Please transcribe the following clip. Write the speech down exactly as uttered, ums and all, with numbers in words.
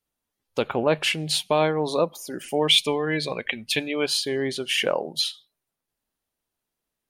The collection spirals up through four stories on a continuous series of shelves.